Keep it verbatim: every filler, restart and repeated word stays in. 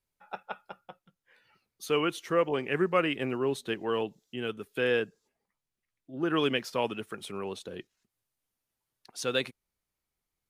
So it's troubling. Everybody in the real estate world, you know, the Fed literally makes all the difference in real estate. So they can